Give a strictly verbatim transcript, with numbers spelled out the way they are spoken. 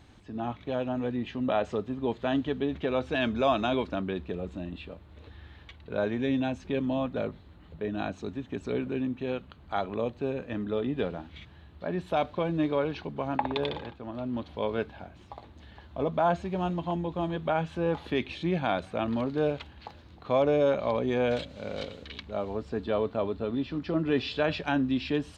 نقد کردن، ولی ایشون به اساتید گفتن که برید کلاس املا، نگفتن برید کلاس انشا. دلیل این است که ما در بین اساتید کسایی داریم که اغلاط املایی دارن، ولی سبکای نگارش خب با هم دیگه احتمالاً متفاوت هست. حالا بحثی که من میخوام بکنم یه بحث فکری هست در مورد کار آقای در واقع سید جواد طباطباییشون، چون رشتهش اندیشه